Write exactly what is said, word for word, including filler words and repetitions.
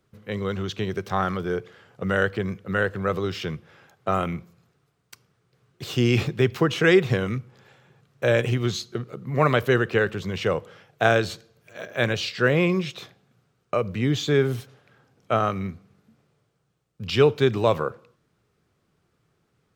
England, who was king at the time of the American American Revolution. Um, he they portrayed him, and he was one of my favorite characters in the show, as an estranged, abusive, um, jilted lover.